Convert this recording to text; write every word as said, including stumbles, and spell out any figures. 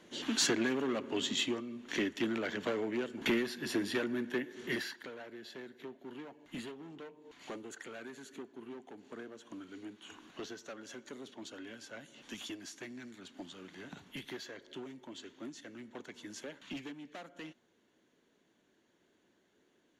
Celebro la posición que tiene la jefa de gobierno, que es esencialmente esclarecer qué ocurrió. Y segundo, cuando esclareces qué ocurrió con pruebas, con elementos, pues establecer qué responsabilidades hay de quienes tengan responsabilidad y que se actúe en consecuencia, no importa quién sea. Y de mi parte...